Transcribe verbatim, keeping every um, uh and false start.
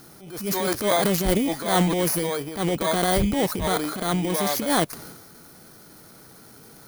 Если кто разорит храм Божий, того покарает Бог, ибо храм Божий свят.